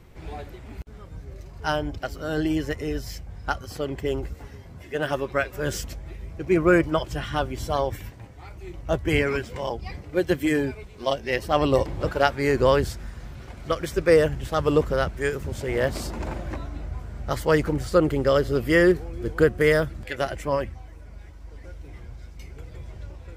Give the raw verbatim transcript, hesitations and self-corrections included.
And as early as it is at the Sun King, if you're going to have a breakfast, it'd be rude not to have yourself a beer as well. With the view like this, have a look. Look at that view, guys. Not just a beer, just have a look at that beautiful C S. That's why you come to Sun King, guys, for the view, the good beer. Give that a try.